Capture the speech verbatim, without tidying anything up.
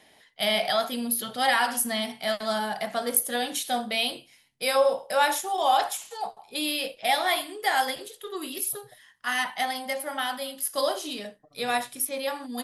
É, ela tem muitos doutorados, né? Ela é palestrante também. Eu, eu acho ótimo. E ela ainda, além de tudo isso, a- ela ainda é formada em psicologia. Eu acho que seria muito